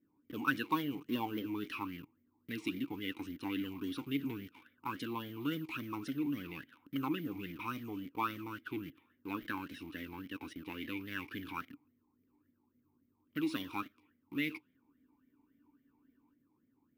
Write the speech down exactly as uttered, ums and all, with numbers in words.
ผมอาจจะต้องลองลงมือทำในสิ่งที่ผมอยากตัดสินใจลงดูสักนิดหนึ่งอาจจะลองเริ่มทำมันสักนิดหน่อยเนี่ยมันทำให้ผมเห็นภาพมุมกว้างมากขึ้นแล้วการตัดสินใจนั้นจะตัดสินใจได้ง่ายขึ้นครับข้อที่สองครับ make